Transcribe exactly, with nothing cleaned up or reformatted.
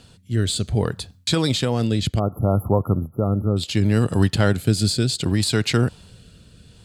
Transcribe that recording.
your support. Chilling Show Unleashed podcast welcomes John Droz Junior, a retired physicist, a researcher,